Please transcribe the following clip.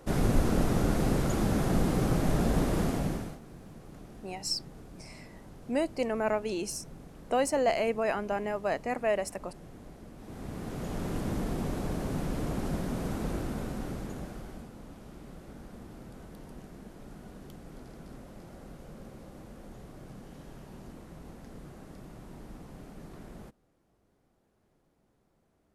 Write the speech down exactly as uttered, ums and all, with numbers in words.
Yes. Myytti numero viisi. Toiselle ei voi antaa neuvoja terveydestä, koska